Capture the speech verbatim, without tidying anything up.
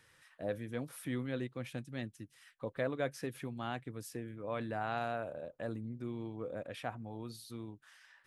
é viver um filme ali constantemente. Qualquer lugar que você filmar, que você olhar, é lindo, é é charmoso.